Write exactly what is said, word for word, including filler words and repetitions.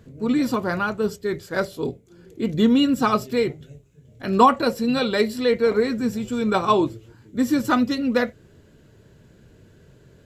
police of another state says so, it demeans our state. And not a single legislator raised this issue in the House. This is something that